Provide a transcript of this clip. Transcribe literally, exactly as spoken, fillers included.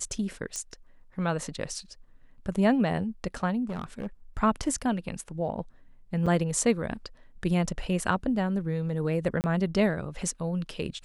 tea first, her mother suggested, but the young man, declining the offer, propped his gun against the wall, and lighting a cigarette, began to pace up and down the room in a way that reminded Darrow of his own caged